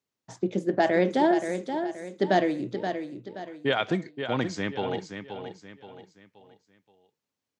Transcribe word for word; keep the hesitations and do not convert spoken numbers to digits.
because the better it does, the better it does, the better you, the better you, the better you. Yeah, I think yeah, one I think, example, yeah, one example, one example, one example, one example.